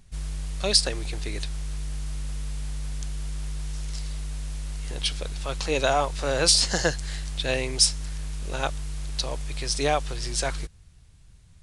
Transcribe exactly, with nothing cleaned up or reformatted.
post name we configured. In actual fact, if I clear that out first, James laptop, because the output is exactly